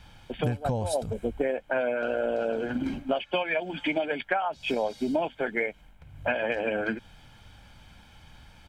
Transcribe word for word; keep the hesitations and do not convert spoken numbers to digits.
Sono del costo, perché eh, la storia ultima del calcio dimostra che eh,